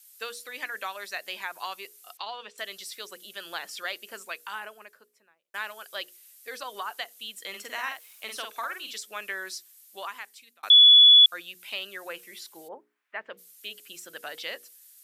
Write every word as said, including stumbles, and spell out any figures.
those three hundred dollars that they have all of, all of a sudden just feels like even less, right? Because like, oh, I don't want to cook tonight. I don't want, like, there's a lot that feeds into, into that. that. And so part of me just wonders, well, I have two thoughts. Are you paying your way through school? That's a big piece of the budget.